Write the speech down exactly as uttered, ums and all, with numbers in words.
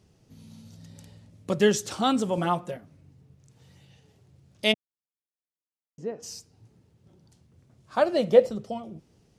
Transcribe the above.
But there's tons of them out there. And exist. How do they get to the point